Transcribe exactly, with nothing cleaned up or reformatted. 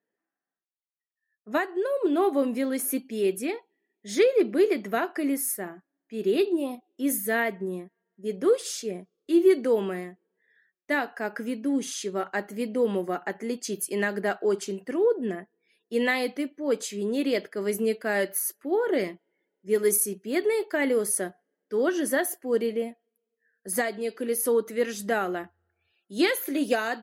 В одном новом велосипеде жили-были два колеса, переднее и заднее, ведущее и ведомое. Так как ведущего от ведомого отличить иногда очень трудно, и на этой почве нередко возникают споры, велосипедные колеса тоже заспорили. Заднее колесо утверждало: «Если я